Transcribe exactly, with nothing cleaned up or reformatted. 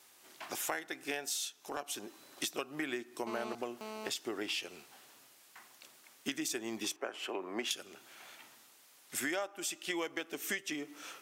The fight against corruption is not merely a commendable aspiration. It is an indispensable mission. If we are to secure a better future